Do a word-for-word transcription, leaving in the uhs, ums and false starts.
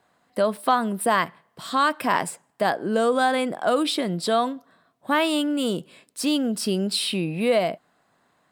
都放在 podcast 的 Lowell in Ocean 中，欢迎你尽情取悦。